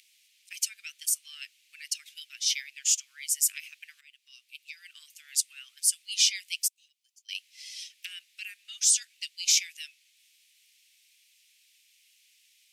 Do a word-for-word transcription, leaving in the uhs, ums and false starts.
I talk about this a lot when I talk to people about sharing their stories, is I happen to write a book, and you're an author as well, and so we share things publicly. Um, but I'm most certain that we share them